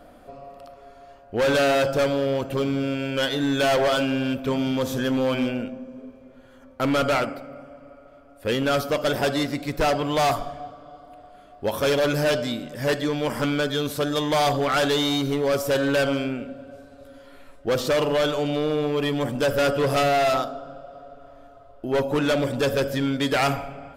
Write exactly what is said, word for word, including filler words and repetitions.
ولا تموتن إلا وأنتم مسلمون. أما بعد، فإن أصدق الحديث كتاب الله، وخير الهدي هدي محمد صلى الله عليه وسلم، وشر الأمور محدثاتها، وكل محدثة بدعة،